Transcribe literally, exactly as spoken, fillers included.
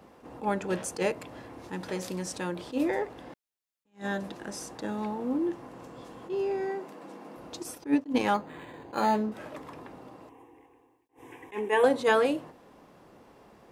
orange wood stick. I'm placing a stone here and a stone here, just through the nail. Um, and Bella Jelly